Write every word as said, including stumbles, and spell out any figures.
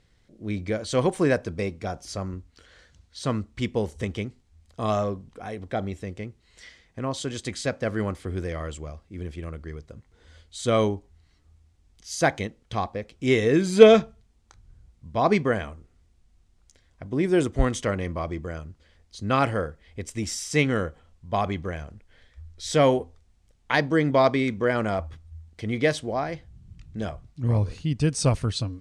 we got, so hopefully that debate got some some people thinking. Uh, it got me thinking. And also just accept everyone for who they are as well, even if you don't agree with them. So, second topic is uh, Bobby Brown. I believe there's a porn star named Bobby Brown. It's not her. It's the singer Bobby Brown. So, I bring Bobby Brown up. Can you guess why? No. Well, probably. He did suffer some